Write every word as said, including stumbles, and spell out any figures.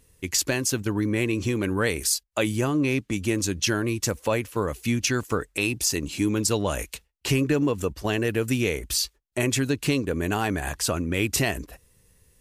expense of the remaining human race, a young ape begins a journey to fight for a future for apes and humans alike. Kingdom of the Planet of the Apes. Enter the kingdom in IMAX on May tenth.